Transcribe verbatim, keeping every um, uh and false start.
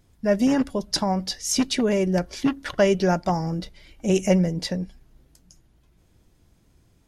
La ville importante située le plus près de la bande est Edmonton.